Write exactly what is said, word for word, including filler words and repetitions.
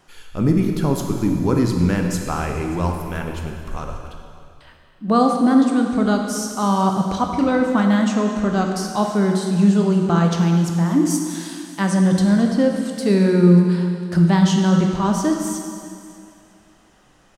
Uh, maybe you could tell us quickly what is meant by a wealth management product. Wealth management products are a popular financial product offered usually by Chinese banks as an alternative to conventional deposits.